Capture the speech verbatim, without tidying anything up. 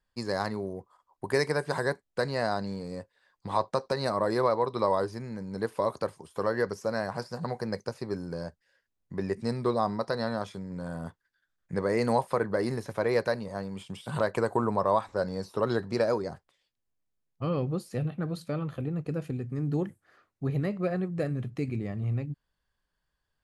ميزة يعني و... وكده كده في حاجات تانية يعني، محطات تانية قريبة برضو لو عايزين نلف أكتر في أستراليا. بس أنا حاسس إن احنا ممكن نكتفي بال... بالاتنين دول عامة يعني، عشان آه، نبقى إيه نوفر الباقيين لسفرية تانية يعني، مش مش نحرق كده كله مرة واحدة يعني، أستراليا كبيرة قوي يعني. اه بص يعني احنا بص فعلا خلينا كده في الاتنين دول، وهناك بقى نبدأ نرتجل يعني هناك.